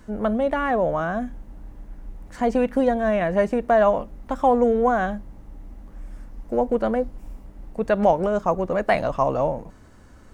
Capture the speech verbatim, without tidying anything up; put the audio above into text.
มันไม่ได้บอกว่าใช้ชีวิตคือยังไงอ่ะใช้ชีวิตไปแล้วถ้าเขารู้อ่ะกูว่ากูจะไม่กูจะบอกเลิกเขากูจะไม่แต่งกับเขาแล้ว